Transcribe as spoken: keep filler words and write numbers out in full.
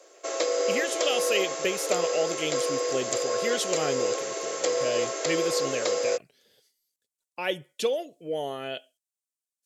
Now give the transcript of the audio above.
Here's what I'll say based on all the games we've played before. Here's what I'm looking for, okay? Maybe this will narrow it down. I don't want